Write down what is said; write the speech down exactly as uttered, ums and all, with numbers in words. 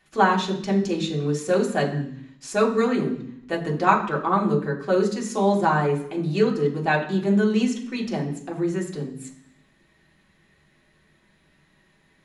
flash of temptation was so sudden, so brilliant, that the doctor onlooker closed his soul's eyes and yielded without even the least pretense of resistance.